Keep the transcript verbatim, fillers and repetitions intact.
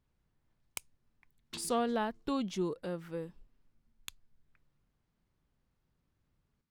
Sɔ la to dzo eve.